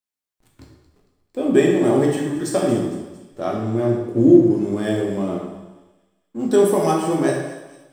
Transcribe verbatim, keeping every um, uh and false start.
Também não é um retículo cristalino, tá? Não é um cubo, não é uma... não tem um formato geométrico